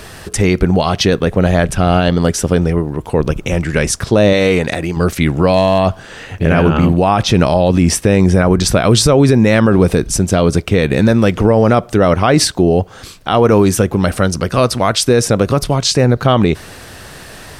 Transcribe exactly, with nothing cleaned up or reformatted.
tape and watch it like when I had time and like stuff like, and they would record like Andrew Dice Clay and Eddie Murphy Raw, and yeah. I would be watching all these things, and I would just like I was just always enamored with it since I was a kid. And then like growing up throughout high school, I would always like when my friends would be like, oh, let's watch this, and I'd be like, let's watch stand-up comedy.